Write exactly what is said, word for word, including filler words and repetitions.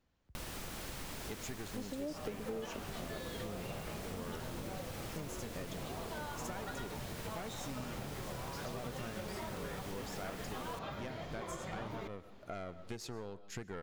It triggers an interest in learning or instant education. Side titty. If I see a lot of times, you know, your side titty, yeah, that's, I have a, a visceral trigger.